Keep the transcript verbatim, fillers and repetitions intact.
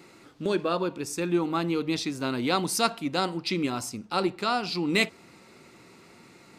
Moj babo je preselio manje od mjesec dana. Ja mu svaki dan učim Jasin. Ali kažu nek